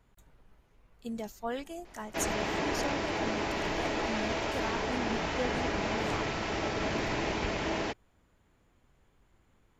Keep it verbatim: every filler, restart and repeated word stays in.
In der Folge galt seine Fürsorge den materiell in Not geratenen Mitbürgern ohne Rat.